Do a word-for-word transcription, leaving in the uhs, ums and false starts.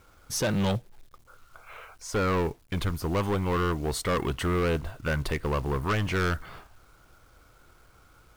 Sentinel. So, in terms of leveling order, we'll start with Druid, then take a level of Ranger,